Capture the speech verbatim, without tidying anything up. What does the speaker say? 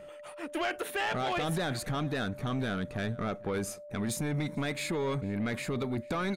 Do I have to fan, boys? Alright, calm down. Just calm down. Calm down, okay? Alright, boys. And we just need to make sure, we need to make sure that we don't